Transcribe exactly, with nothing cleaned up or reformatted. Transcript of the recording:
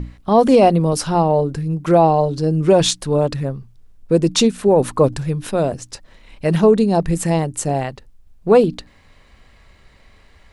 All the animals howled and growled and rushed toward him, but the chief wolf got to him first, and holding up his hand said, "Wait!"